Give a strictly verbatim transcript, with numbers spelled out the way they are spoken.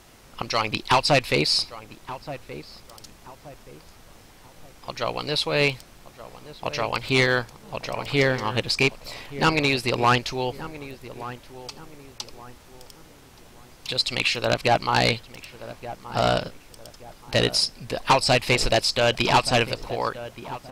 I'm drawing the outside face. I'm drawing the outside face. Outside face. I'll draw one this way. I'll draw one this way. I'll draw one here. I'll draw one here. I'll hit escape. Now I'm going to use the align tool. Now I'm going to use the align tool. Now I'm going to use the align tool. Just to make sure that I've got my uh, that it's the outside face of that stud, the outside of the port,